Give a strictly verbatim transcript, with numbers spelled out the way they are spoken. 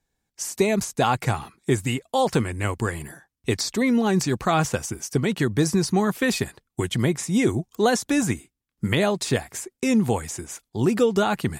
Stamps dot com is the ultimate no-brainer. It streamlines your processes to make your business more efficient, which makes you less busy. Mail checks, invoices, legal documents,